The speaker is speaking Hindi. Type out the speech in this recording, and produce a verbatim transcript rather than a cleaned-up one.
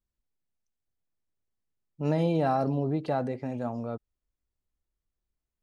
नहीं यार, मूवी क्या देखने जाऊंगा।